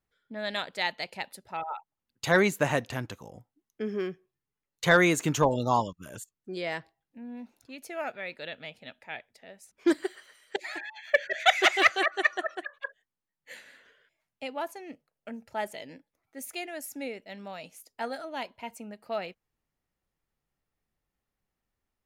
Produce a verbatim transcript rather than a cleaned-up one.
No, they're not dead. They're kept apart. Terry's the head tentacle. Mm-hmm. Terry is controlling all of this. Yeah. Mm, you two aren't very good at making up characters. It wasn't unpleasant. The skin was smooth and moist, a little like petting the koi.